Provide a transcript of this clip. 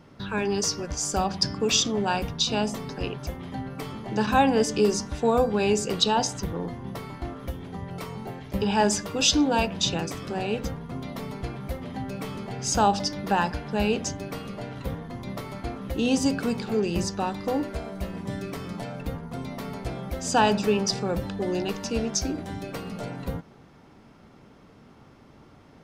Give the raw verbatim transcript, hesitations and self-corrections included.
harness with soft cushion-like chest plate. The harness is four ways adjustable. It has cushion-like chest plate, soft back plate, easy quick release buckle, side rings for pulling activity,